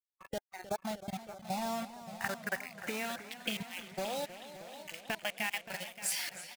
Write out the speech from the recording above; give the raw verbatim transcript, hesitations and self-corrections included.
So I went down, I was like still in school, felt like I was